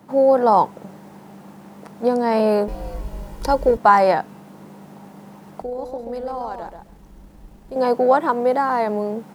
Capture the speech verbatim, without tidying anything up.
พูดหรอกยังไงถ้ากูไปอ่ะกูก็คงไม่รอดอ่ะยังไงกูว่าทำไม่ได้อ่ะมึง